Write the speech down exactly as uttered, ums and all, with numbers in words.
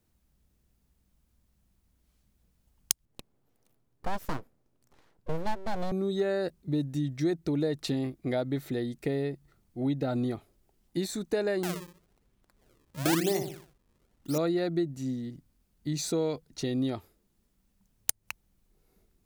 Nuye be di djue tolɛ tsɛn nga be flɛ yi kɛ widaniɔ. Isu tɛlɛ nyi benɛ lɔ yɛ be di isɔ tsɛniɔ.